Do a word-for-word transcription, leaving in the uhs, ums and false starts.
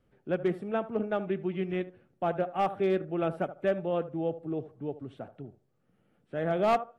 lebih sembilan puluh enam ribu unit pada akhir bulan September dua ribu dua puluh satu. Saya harap